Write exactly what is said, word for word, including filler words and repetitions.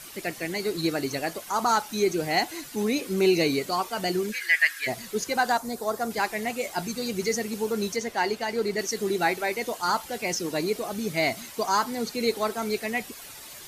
से कट करना है जो ये वाली जगह। तो अब आपकी ये जो है पूरी मिल गई है, तो आपका बैलून भी लटक गया है। उसके बाद आपने एक और काम क्या करना है कि अभी तो ये विजय सर की फोटो नीचे से काली काली और इधर से थोड़ी व्हाइट व्हाइट है, तो आपका कैसे होगा, ये तो अभी है, तो आपने उसके लिए एक और काम ये करना है,